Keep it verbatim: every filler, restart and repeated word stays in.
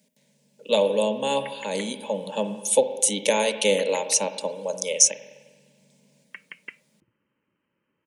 流浪貓喺紅磡福志街嘅垃圾桶搵野食